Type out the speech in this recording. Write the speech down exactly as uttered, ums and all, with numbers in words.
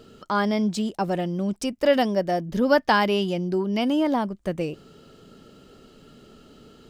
ಆನಂದ್‌ಜೀ ಅವರನ್ನು ಚಿತ್ರರಂಗದ ಧೃವತಾರೆ ಎಂದು ನೆನೆಯಲಾಗುತ್ತದೆ.